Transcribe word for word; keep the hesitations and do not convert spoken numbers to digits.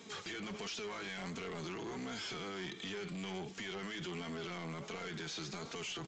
Jedno poštovanje jedan prema drugome, jednu piramidu namjeravam napraviti gdje se zna točno